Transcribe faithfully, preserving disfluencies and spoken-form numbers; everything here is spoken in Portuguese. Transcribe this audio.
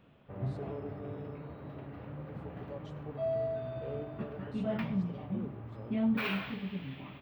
Isso agora na faculdade de Porto é, parece mais tranquilo.